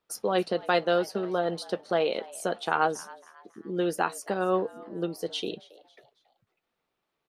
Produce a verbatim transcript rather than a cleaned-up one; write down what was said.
exploited by those who learned to play it, such as Luzasco Luzaci.